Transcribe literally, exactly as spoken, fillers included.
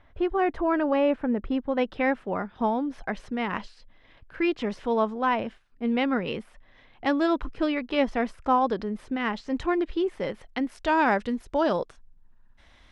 People are torn away from the people they care for. Homes are smashed. Creatures full of life and memories and little peculiar gifts are scalded and smashed and torn to pieces and starved and spoiled.